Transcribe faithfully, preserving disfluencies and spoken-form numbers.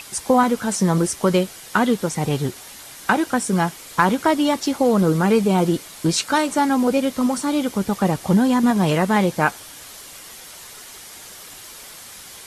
スコ・アルカスの息子であるとされる。アルカスがアルカディア地方の生まれであり、牛飼い座のモデルともされることからこの山が選ばれた。